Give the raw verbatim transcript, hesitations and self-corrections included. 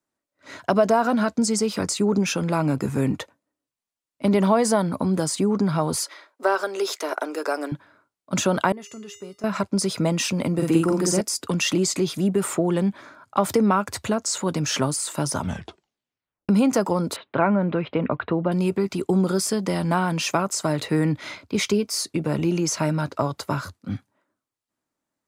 Aber daran hatten sie sich als Juden schon lange gewöhnt. In den Häusern um das Judenhaus waren Lichter angegangen, und schon eine Stunde später hatten sich Menschen in Bewegung gesetzt und schließlich wie befohlen auf dem Marktplatz vor dem Schloss versammelt. Im Hintergrund drangen durch den Oktobernebel die Umrisse der nahen Schwarzwaldhöhen, die stets über Lillys Heimatort wachten.